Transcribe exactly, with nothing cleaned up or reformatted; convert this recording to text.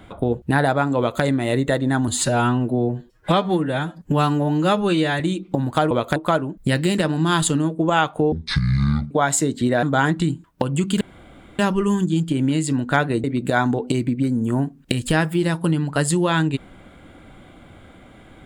n'alaba nga Wakayima yali talina musango. Wabula Wango nga bwe yali omukalu Bakalukalu yagenda mu maaso n'okubaako kwasa ekiramba nti ojjukira bulungi nti emyezi mukaaga ebigambo ebibye ennyo ekyaviirako ne mukazi wange